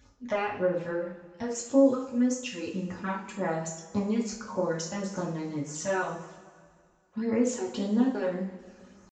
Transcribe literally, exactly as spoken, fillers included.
That river is full of mystery and contrast in its course as London itself. Where is such another?